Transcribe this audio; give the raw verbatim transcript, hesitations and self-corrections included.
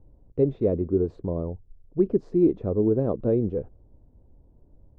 Then she added with a smile, "We could see each other without danger."